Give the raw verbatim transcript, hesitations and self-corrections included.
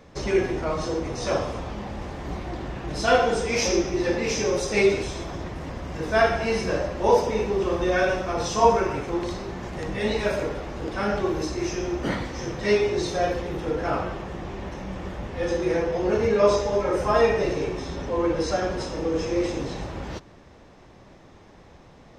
Security Council itself. The Cyprus issue is an issue of status. The fact is that both peoples on the island are sovereign equals, and any effort to tackle this issue should take this fact into account. As we have already lost over five decades over the Cyprus negotiations